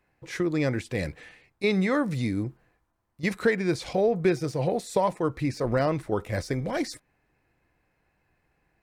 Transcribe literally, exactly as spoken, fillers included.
truly understand. In your view, you've created this whole business, a whole software piece around forecasting. Why?